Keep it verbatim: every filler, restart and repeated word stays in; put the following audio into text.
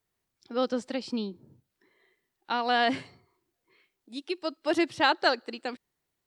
Bylo to strašný. Ale díky podpoře přátel, který tam